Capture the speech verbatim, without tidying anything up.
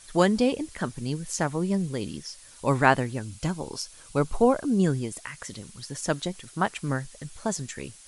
One day in company with several young ladies, or rather young devils, where poor Amelia's accident was the subject of much mirth and pleasantry,